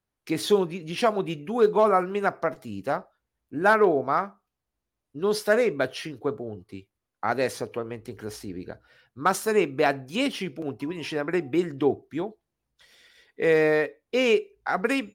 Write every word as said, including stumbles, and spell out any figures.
che sono di, diciamo di due gol almeno a partita, la Roma non starebbe a cinque punti adesso attualmente in classifica, ma sarebbe a dieci punti, quindi ce ne avrebbe il doppio, eh, e avrebbe,